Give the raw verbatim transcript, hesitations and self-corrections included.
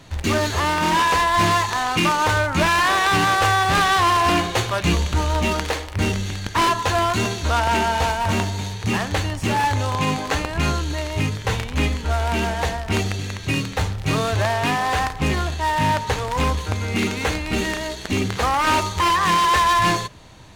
When I am around, but the good I've done bad, and this I know will make me mad. But I still have no fear, 'cause I